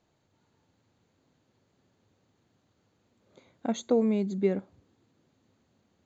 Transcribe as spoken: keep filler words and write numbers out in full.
а что умеет сбер